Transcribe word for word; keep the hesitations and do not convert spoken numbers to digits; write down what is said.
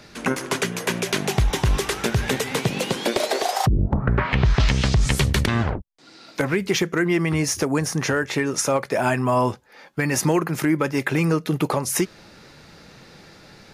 Der britische Premierminister Winston Churchill sagte einmal, wenn es morgen früh bei dir klingelt und du kannst sicher